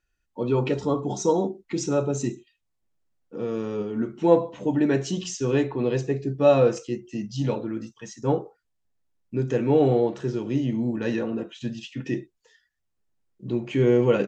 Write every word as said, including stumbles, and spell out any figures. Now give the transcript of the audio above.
environ quatre-vingts pour cent que ça va passer. Euh, le point problématique serait qu'on ne respecte pas euh, ce qui a été dit lors de l'audit précédent, notamment en trésorerie où là, y a- on a plus de difficultés. Donc euh, voilà,